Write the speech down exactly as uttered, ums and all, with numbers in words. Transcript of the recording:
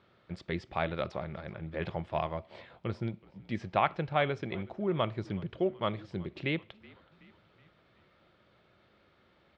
ein Space Pilot, also ein, ein, ein Weltraumfahrer. Und es sind, diese Darkton-Teile sind eben cool, manche sind bedruckt, manche sind beklebt.